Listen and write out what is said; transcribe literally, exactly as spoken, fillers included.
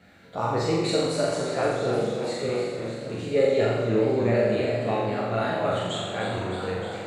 तो आप इसे भी सब्सक्राइब करें। इसके लिखी जाएगी यहाँ पर लोगो वगैरह दिया है, तो आप यहाँ पर आएँ और इसको सब्सक्राइब जरूर करें।